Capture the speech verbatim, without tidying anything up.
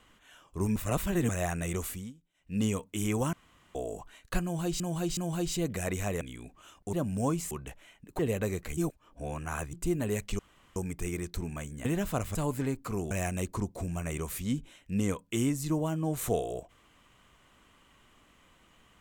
Rumi barabara ya Nairobi niyo A one O kana uhaice no haice no haice ngari haria new uria Moiswood kuria ndagika iyo ona thitina ria kilomita igiri turuma inya rira barabara South Lake Road ya Naikuru kuma Nairobi niyo A zero one O four